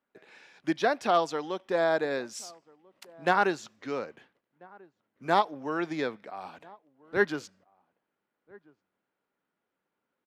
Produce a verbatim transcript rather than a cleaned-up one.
The Gentiles are looked at as not as good, not worthy of God. They're just